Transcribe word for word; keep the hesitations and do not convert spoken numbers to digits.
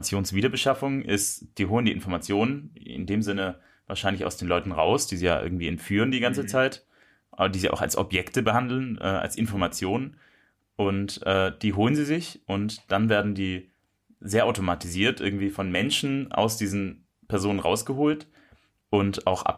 Informationswiederbeschaffung ist, die holen die Informationen in dem Sinne wahrscheinlich aus den Leuten raus, die sie ja irgendwie entführen die ganze mhm. Zeit, aber die sie auch als Objekte behandeln, äh, als Informationen. Und äh, die holen sie sich und dann werden die sehr automatisiert irgendwie von Menschen aus diesen Personen rausgeholt und auch